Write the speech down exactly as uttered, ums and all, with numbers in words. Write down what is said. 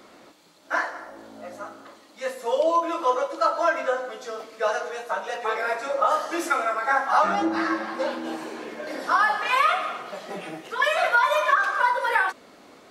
ये सगळ्यो खबरो तुका कोण दिता खंयच्यो त्यो आतां तुवें सांगल्या त्यो प्लीज सांगना म्हाका हांव